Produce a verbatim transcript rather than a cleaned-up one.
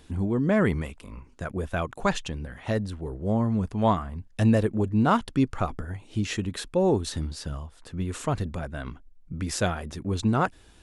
who were merrymaking, that without question their heads were warm with wine, and that it would not be proper he should expose himself to be affronted by them. Besides, it was not